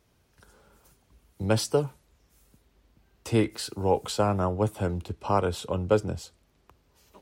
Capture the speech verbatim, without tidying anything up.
Mister takes Roxana with him to Paris on business.